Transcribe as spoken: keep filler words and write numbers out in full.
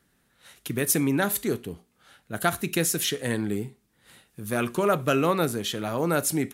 כי בעצם מינפתי אותו. לקחתי כסף שאין לי, ועל כל הבלון הזה של ההון העצמי,